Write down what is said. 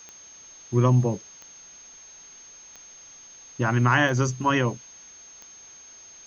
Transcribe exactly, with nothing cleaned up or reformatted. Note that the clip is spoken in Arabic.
ولمبات. يعني معايا ازازه ميه